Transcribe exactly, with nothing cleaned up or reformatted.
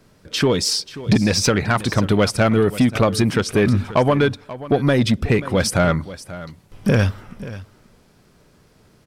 choice. Didn't necessarily have to come to West Ham. There were a few clubs interested. Mm. I wondered what made you pick West Ham. Yeah, yeah.